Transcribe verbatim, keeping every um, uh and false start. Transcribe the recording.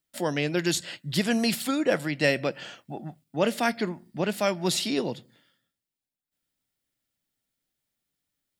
for me, and they're just giving me food every day. But what if I could, what if I was healed?